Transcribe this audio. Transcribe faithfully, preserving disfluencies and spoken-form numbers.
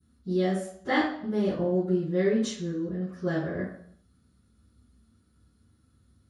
Yes, that may all be very true and clever.